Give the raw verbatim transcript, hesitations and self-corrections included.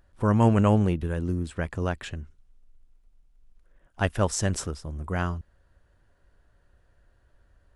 For a moment only did I lose recollection. I fell senseless on the ground.